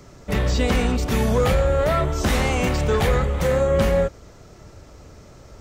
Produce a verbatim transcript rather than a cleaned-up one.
Change the world, change the world.